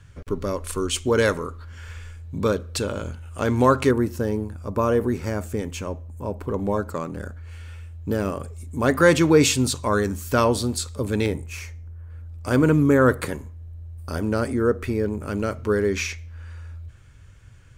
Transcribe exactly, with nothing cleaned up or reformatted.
about first, whatever. But uh, I mark everything about every half inch. I'll, I'll put a mark on there. Now, my graduations are in thousandths of an inch. I'm an American. I'm not European. I'm not British.